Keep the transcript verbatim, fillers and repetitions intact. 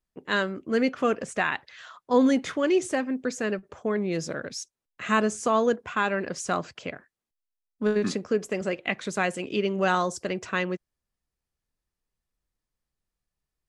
Um, let me quote a stat. Only twenty-seven percent of porn users had a solid pattern of self-care, which includes things like exercising, eating well, spending time with